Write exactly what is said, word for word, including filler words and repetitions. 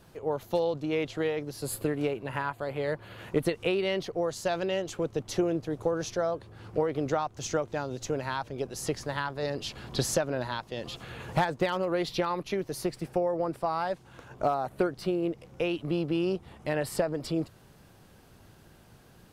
or full D H rig. This is thirty-eight and a half right here. It's an eight inch or seven inch with the two and three quarter stroke, or you can drop the stroke down to the two and a half and get the six and a half inch to seven and a half inch. It has downhill race geometry with the sixty-four one five, uh, thirteen eight B B, and a seventeen